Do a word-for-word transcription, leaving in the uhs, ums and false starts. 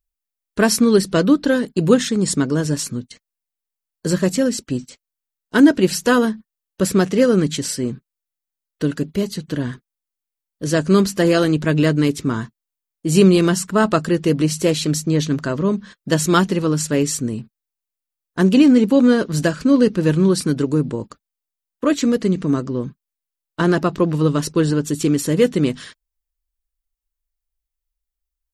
Проснулась под утро и больше не смогла заснуть. Захотелось пить. Она привстала, посмотрела на часы. Только пять утра. За окном стояла непроглядная тьма. Зимняя Москва, покрытая блестящим снежным ковром, досматривала свои сны. Ангелина Львовна вздохнула и повернулась на другой бок. Впрочем, это не помогло. Она попробовала воспользоваться теми советами,